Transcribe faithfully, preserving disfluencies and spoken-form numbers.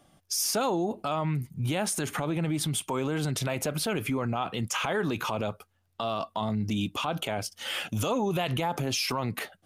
So, um, yes, there's probably going to be some spoilers in tonight's episode if you are not entirely caught up uh, on the podcast, though that gap has shrunk